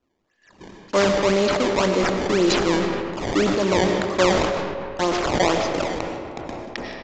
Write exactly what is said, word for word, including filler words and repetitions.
For information on this creation, read the most course of courses.